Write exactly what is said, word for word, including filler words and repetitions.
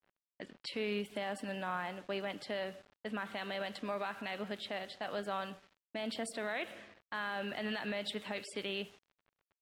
two thousand nine, we went to, as my family, went to Mooroolbark Neighbourhood Church that was on Manchester Road, um, and then that merged with Hope City